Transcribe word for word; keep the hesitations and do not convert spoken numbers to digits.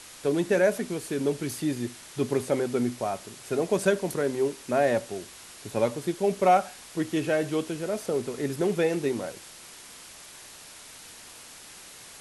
Então não interessa que você não precise do processamento do M quatro. Você não consegue comprar o M um na Apple. Você só vai conseguir comprar porque já é de outra geração. Então eles não vendem mais.